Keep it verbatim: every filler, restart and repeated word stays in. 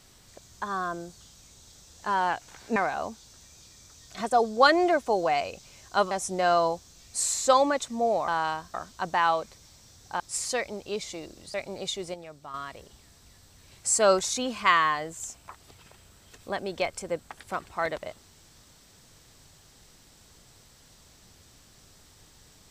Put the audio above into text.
um, uh, marrow has a wonderful way of letting us know so much more uh, about uh, certain issues, certain issues in your body. So she has, let me get to the front part of it.